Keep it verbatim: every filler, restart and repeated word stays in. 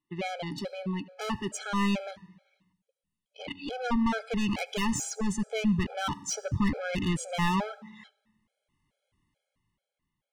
advantage. I mean, like, at the time, email marketing, I guess, was a thing, but not to the point where it is now.